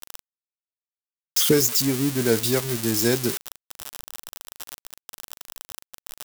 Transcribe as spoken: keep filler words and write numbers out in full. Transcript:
treize dix rue de la Vierge des Aides,